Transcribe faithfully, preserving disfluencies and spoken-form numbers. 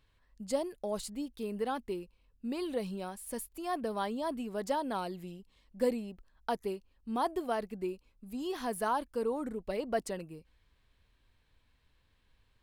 ਜਨ ਔਸ਼ਧੀ ਕੇਂਦਰਾਂ ਤੇ ਮਿਲ ਰਹੀਆਂ ਸਸਤੀਆਂ ਦਵਾਈਆਂ ਦੀ ਵਜ੍ਹਾ ਨਾਲ ਵੀ ਗ਼ਰੀਬ ਅਤੇ ਮੱਧ ਵਰਗ ਦੇ ਵੀਹ ਹਜ਼ਾਰ ਕਰੋੜ ਰੁਪਏ ਬਚਣਗੇ।